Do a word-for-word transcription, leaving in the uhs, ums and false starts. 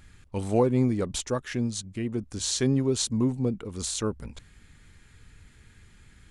Avoiding the obstructions gave it the sinuous movement of a serpent.